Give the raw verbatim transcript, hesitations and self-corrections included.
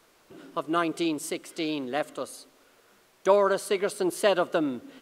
of nineteen sixteen left us. Dora Sigerson said of them,